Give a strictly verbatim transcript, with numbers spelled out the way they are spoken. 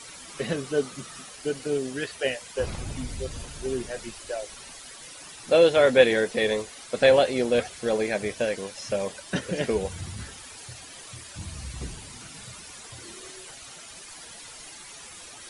the, the the wristbands that lift really heavy stuff. Those are a bit irritating, but they let you lift really heavy things, so it's cool.